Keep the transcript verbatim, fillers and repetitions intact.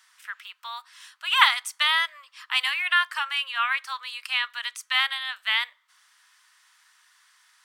for people. But yeah, it's been, I know you're not coming, you already told me you can't, but it's been an event